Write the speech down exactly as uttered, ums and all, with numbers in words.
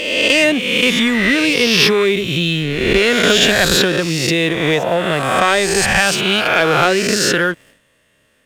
And if you really enjoyed the band coaching episode that we did with Alt ninety-five this past week, I would highly consider